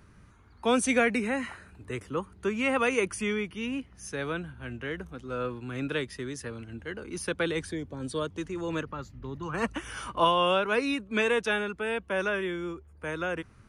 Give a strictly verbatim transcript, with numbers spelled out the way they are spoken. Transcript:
कौन सी गाड़ी है देख लो। तो ये है भाई एक्सयूवी की सेवन हंड्रेड, मतलब महिंद्रा एक्सयूवी सेवन हंड्रेड। इससे पहले एक्सयूवी पाँच सौ आती थी, वो मेरे पास दो दो हैं। और भाई मेरे चैनल पे पहला रिव्यू पहला